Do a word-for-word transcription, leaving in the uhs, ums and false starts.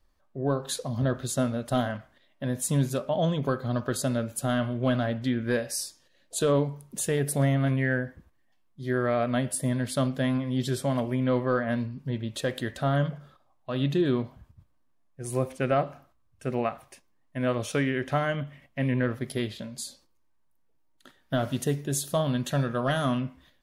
works one hundred percent of the time. And it seems to only work one hundred percent of the time when I do this. So say it's laying on your, your uh, nightstand or something, and you just want to lean over and maybe check your time. All you do is lift it up to the left, and it'll show you your time and your notifications. Now, if you take this phone and turn it around,